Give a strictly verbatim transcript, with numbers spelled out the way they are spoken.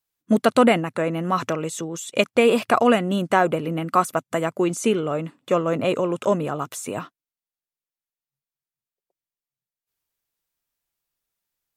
mutta todennäköinen mahdollisuus, ettei ehkä ole niin täydellinen kasvattaja kuin silloin, jolloin ei ollut omia lapsia.